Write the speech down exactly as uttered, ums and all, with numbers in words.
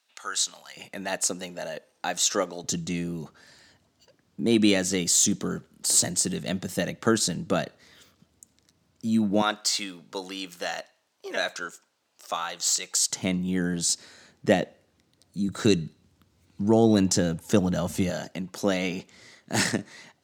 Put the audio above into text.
personally, and that's something that I, I've struggled to do maybe as a super sensitive, empathetic person, but you want to believe that, you know, after five, six, ten years that you could roll into Philadelphia and play